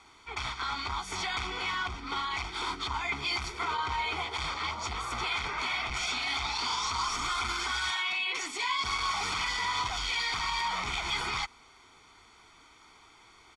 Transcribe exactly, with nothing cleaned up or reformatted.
I'm all strung out, my heart is fried. I just can't get you off my mind. 'Cause your love, your love, your love is